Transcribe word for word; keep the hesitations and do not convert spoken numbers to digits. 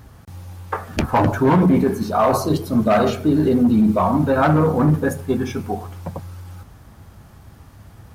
Vom Turm bietet sich Aussicht zum Beispiel in die Baumberge und Westfälische Bucht.